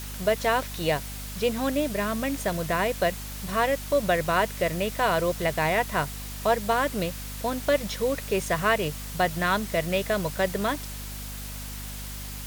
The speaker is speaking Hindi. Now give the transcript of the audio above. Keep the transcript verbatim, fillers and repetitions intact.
बचाव किया, जिन्होंने ब्राह्मण समुदाय पर भारत को बर्बाद करने का आरोप लगाया था और बाद में उन पर झूठ के सहारे बदनाम करने का मुकदमा